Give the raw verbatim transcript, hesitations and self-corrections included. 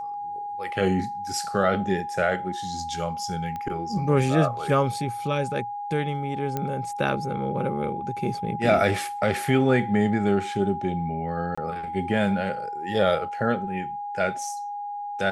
like how you described the attack, like she just jumps in and kills him Bro, like she just that. Like, jumps, she flies like thirty meters and then stabs them or whatever the case may yeah, be. I, f- I feel like maybe there should have been more. Like again, I, yeah, apparently that's